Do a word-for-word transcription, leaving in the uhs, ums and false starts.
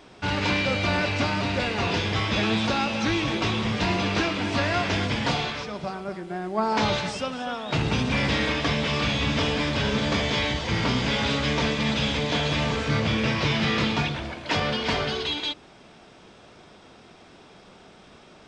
Looking man, wow, she's selling out.